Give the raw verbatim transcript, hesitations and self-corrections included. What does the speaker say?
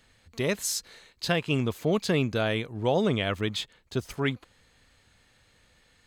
Deaths taking the fourteen-day rolling average to three.